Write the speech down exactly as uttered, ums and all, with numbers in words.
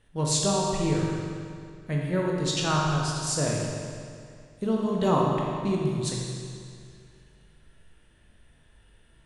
We'll stop here and hear what this chap has to say. It'll no doubt be amusing.